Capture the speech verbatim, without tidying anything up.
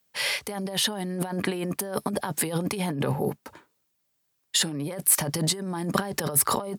der an der Scheunenwand lehnte und abwehrend die Hände hob. Schon jetzt hatte Jim ein breiteres Kreuz